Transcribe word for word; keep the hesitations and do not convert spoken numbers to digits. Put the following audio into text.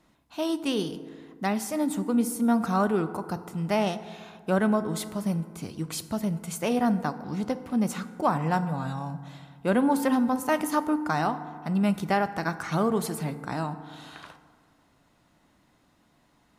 헤이디, 날씨는 조금 있으면 가을이 올 것 같은데 여름옷 오십 퍼센트, 육십 퍼센트 세일한다고 휴대폰에 자꾸 알람이 와요. 여름옷을 한번 싸게 사볼까요? 아니면 기다렸다가 가을옷을 살까요?